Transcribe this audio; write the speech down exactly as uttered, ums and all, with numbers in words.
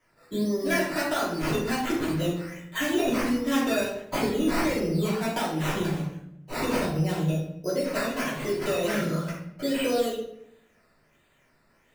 因那他到底是他自己的，他内心他的潜意识里面，他到底是是什么样的？我的想法是这样的，就是说，